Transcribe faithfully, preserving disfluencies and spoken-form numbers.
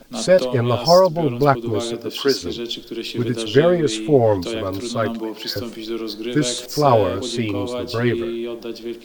set in the horrible blackness of the prison, with its various forms of unsightliness, this flower seems the braver.